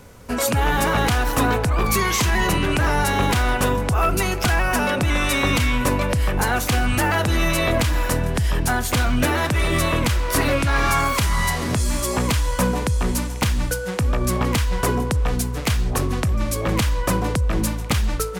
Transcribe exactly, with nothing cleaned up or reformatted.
снах вокруг тишина, любовь не трави. Останови, останови ты нас.